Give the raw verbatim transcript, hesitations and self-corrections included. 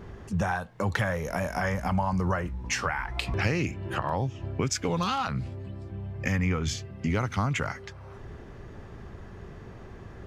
that, okay, I, I, I'm on the right track. Hey, Carl, what's going on? And he goes, you got a contract.